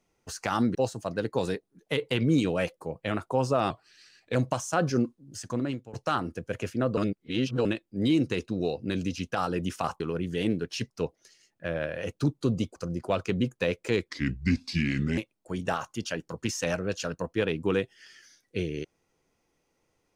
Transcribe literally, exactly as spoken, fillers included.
scambio, posso fare delle cose, è, è mio, ecco, è una cosa, è un passaggio secondo me importante, perché fino ad oggi niente è tuo nel digitale, di fatto lo rivendo, cipto, eh, è tutto di, di qualche big tech che detiene quei dati, c'ha i propri server, c'ha le proprie regole, e